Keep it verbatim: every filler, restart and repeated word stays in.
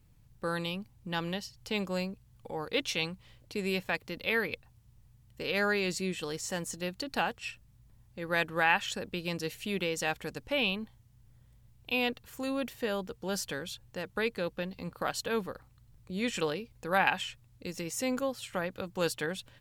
burning, numbness, tingling, or itching to the affected area. The area is usually sensitive to touch, a red rash that begins a few days after the pain, and fluid-filled blisters that break open and crust over. Usually, the rash is a single stripe of blisters